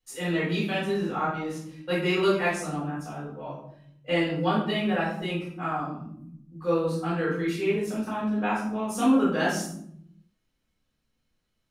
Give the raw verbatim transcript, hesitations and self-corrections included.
and their defenses is obvious. Like, they look excellent on that side of the ball. And one thing that I think, um, goes underappreciated sometimes in basketball, some of the best